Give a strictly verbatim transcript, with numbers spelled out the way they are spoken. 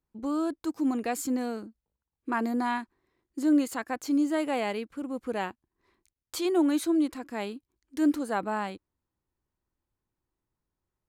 जोबोद दुखु मोनगासिनो, मानोना जोंनि साखाथिनि जायगायारि फोर्बोफोरा थि नङै समनि थाखाय दोनथ'जाबाय।